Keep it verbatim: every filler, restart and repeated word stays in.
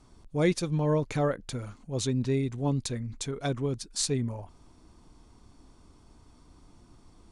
Weight of moral character was indeed wanting to Edward Seymour.